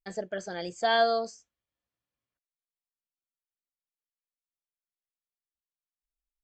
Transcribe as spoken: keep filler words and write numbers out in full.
a ser personalizados.